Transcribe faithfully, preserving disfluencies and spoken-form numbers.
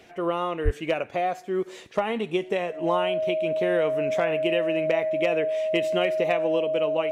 around, or if you got a pass through, trying to get that line taken care of and trying to get everything back together, it's nice to have a little bit of light